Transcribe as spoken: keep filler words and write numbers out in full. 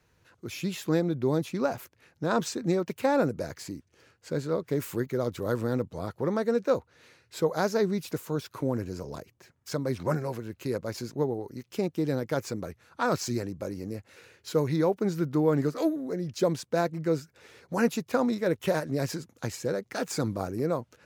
Well, she slammed the door and she left. Now I'm sitting here with the cat on the back seat. So I said, okay, freak it. I'll drive around the block. What am I going to do? So as I reach the first corner, there's a light. Somebody's running over to the cab. I says, whoa, whoa, whoa, you can't get in. I got somebody. I don't see anybody in there. So he opens the door and he goes, oh, and he jumps back. He goes, why don't you tell me you got a cat? And I says, I said, I got somebody, you know.